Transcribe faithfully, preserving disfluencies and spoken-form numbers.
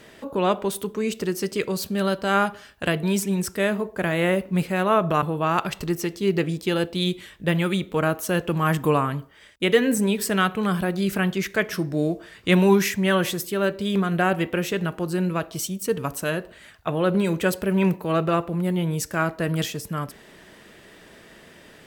Kola postupují čtyřicetiosmiletá radní Zlínského kraje Michaela Bláhová a čtyřicetidevítiletý daňový poradce Tomáš Goláň. Jeden z nich v Senátu nahradí Františka Čubu, jemuž měl šestiletý mandát vypršet na podzim dva tisíce dvacet a volební účast v prvním kole byla poměrně nízká, téměř šestnáct.